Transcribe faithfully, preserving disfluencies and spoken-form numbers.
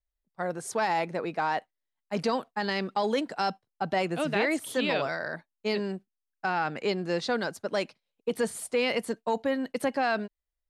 part of the swag that we got. I don't, and I'm, I'll link up a bag that's, oh, that's very cute. similar in, um, in the show notes, but like it's a stand, it's an open, it's like, um,